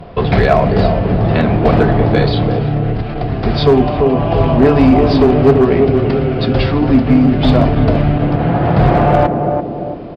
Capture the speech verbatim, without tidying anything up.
those realities and what they're going to be faced with. It's so, really, it's so liberating to truly be yourself.